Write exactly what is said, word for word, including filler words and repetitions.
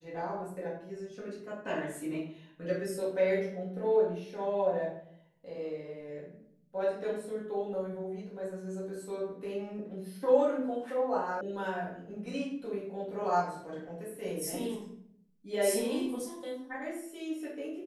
geral, nas terapias, a gente chama de catarse, né? Onde a pessoa perde o controle, chora, é, pode ter um surto ou não envolvido, mas às vezes a pessoa tem um, um choro incontrolável, uma, um grito incontrolável, isso pode acontecer, né? Sim, E sim, aí, com certeza. catarse, você tem que